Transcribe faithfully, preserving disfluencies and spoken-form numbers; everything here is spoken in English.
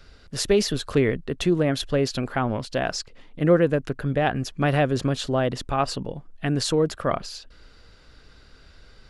The space was cleared, the two lamps placed on Cromwell's desk, in order that the combatants might have as much light as possible, and the swords crossed.